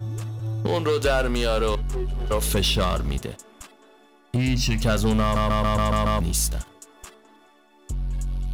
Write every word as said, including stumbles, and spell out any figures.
اون رو در میاره و فشار میده. هیچ یک از اونا نیستن.